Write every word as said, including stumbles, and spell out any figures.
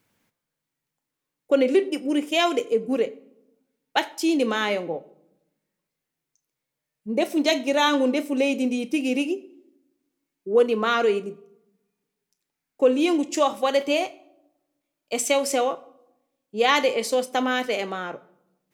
kono liɗɗi ɓuri heewde e gure ɓattiindi maayo ngo ndefu jaggiraangu ndefu leydi ndi tigi rigi woni maaro e liɗɗi ko liingu coof waɗetee e sew sewo yaade e sos tamaate e maaro